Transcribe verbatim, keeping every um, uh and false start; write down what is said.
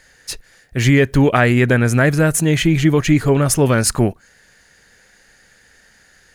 Žije tu aj jeden z najvzácnejších živočíchov na Slovensku.